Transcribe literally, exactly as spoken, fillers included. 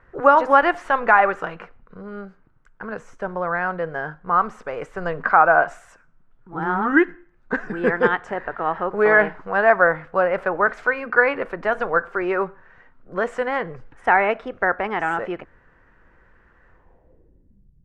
Well, just, what if some guy was like, mm, I'm going to stumble around in the mom space and then caught us? Well, we are not typical, hopefully. We're, whatever. Well, if it works for you, great. If it doesn't work for you, listen in. Sorry, I keep burping. I don't know if you can...